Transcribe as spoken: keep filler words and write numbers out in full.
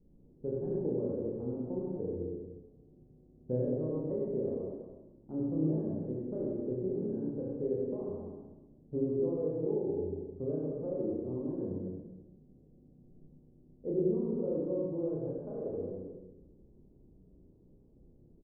for temple worship and promises, for Israel's patriarchs, and from them is traced the human ancestry of Christ, who is God over all, forever praised. Amen. It is not as though God's word had failed.